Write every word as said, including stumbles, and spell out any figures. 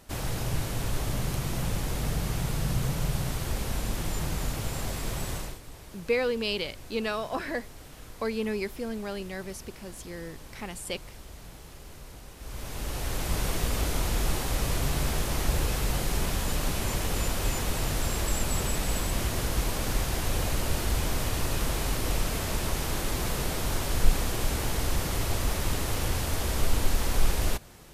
barely made it, you know, or or you know, you're feeling really nervous because you're kind of sick.